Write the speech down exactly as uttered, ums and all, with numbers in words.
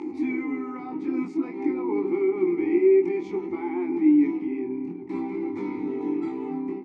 To her, I'll just let go of her. Maybe she'll find me again.